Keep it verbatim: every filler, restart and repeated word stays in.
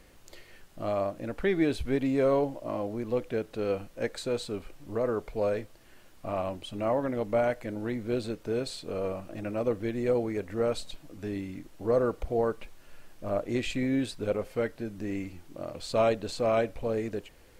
Uh, in a previous video uh, we looked at uh, excessive rudder play. Um, so now we're going to go back and revisit this. Uh, in another video we addressed the rudder port uh, issues that affected the uh, side-to-side play that